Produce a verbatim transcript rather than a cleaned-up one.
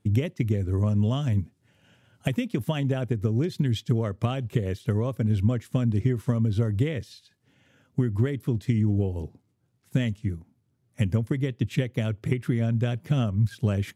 get-together online. I think you'll find out that the listeners to our podcast are often as much fun to hear from as our guests. We're grateful to you all. Thank you. And don't forget to check out patreon.com slash